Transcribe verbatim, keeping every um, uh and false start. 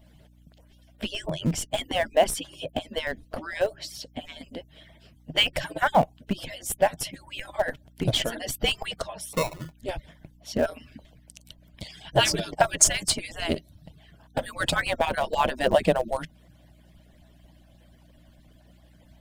feelings, and they're messy and they're gross, and they come out because that's who we are, because right. of this thing we call sin. Yeah. So, I would, I would say too that, I mean, we're talking about a lot of it like in a word